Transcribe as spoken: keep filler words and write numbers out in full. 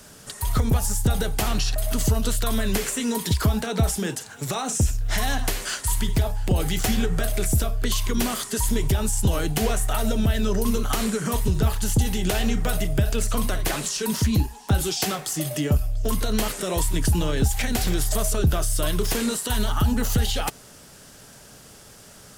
Komm, was ist da der Punch? Du frontest da mein Mixing und ich konter das mit. Was? Hä? Speak up, boy, wie viele Battles hab ich gemacht, ist mir ganz neu. Du hast alle meine Runden angehört und dachtest dir, die Line über die Battles kommt da ganz schön viel. Also schnapp sie dir und dann mach daraus nichts Neues. Kein Twist, was soll das sein? Du findest deine Angriffsfläche ab.